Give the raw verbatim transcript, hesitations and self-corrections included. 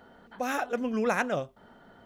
บ้าแล้วมึงรู้ร้านเหรอ